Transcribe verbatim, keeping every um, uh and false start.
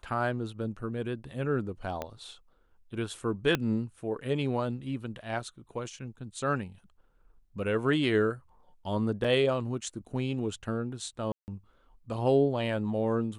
time has been permitted to enter the palace. It is forbidden for anyone even to ask a question concerning it. But every year, on the day on which the queen was turned to stone, the whole land mourns